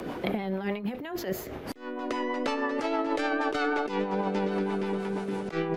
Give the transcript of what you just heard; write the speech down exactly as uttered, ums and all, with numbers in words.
and learning hypnosis.